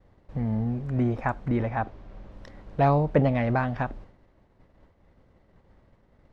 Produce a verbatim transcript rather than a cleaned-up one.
อืมดีครับดีเลยครับแล้วเป็นยังไงบ้างครับ